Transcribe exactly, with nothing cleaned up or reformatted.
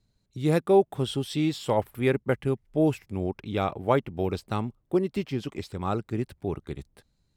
یہِ ہٮ۪کَو خصوٗصی سافٹ ویئر پٮ۪ٹھٕ پوسٹ نوٹ یا وائٹ بورڈَس تام کُنہِ تہِ چیزُک استعمال کٔرِتھ پوٗرٕ کٔرِتھ۔